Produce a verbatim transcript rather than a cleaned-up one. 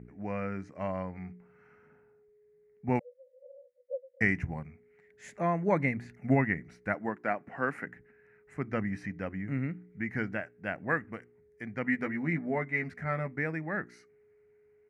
was um, well, Age one. Um, War Games. War Games. That worked out perfect for W C W mm-hmm. because that that worked. But in W W E, War Games kind of barely works.